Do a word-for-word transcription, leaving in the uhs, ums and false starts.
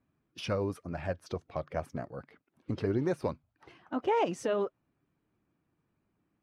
shows on the Head Stuff Podcast Network, including this one. Okay, so